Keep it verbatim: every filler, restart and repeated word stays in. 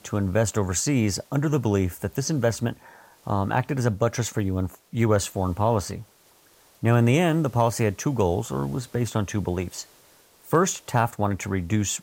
to invest overseas under the belief that this investment um, acted as a buttress for U S foreign policy. Now, in the end, the policy had two goals, or was based on two beliefs. First, Taft wanted to reduce